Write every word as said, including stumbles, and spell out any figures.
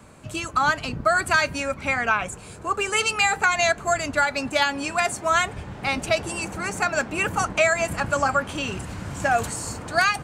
You on a bird's eye view of paradise. We'll be leaving Marathon Airport and driving down U S one and taking you through some of the beautiful areas of the Lower Keys. So strap